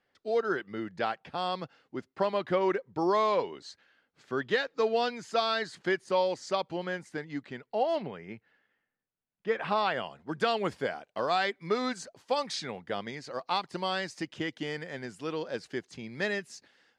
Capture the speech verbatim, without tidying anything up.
Order at mood dot com with promo code BROS. Forget the one-size-fits-all supplements that you can only get high on. We're done with that, all right? Mood's functional gummies are optimized to kick in in as little as fifteen minutes.